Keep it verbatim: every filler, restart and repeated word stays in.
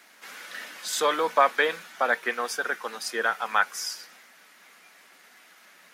Solo va Ben para que no se reconociera a Max.